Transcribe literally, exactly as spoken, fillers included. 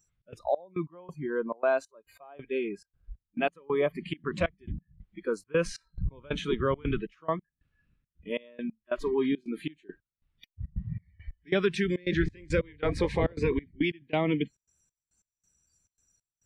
That's all new growth here in the last like five days. And that's what we have to keep protected, because this will eventually grow into the trunk, and that's what we'll use in the future. The other two major things that we've done so far is that we've weeded down in between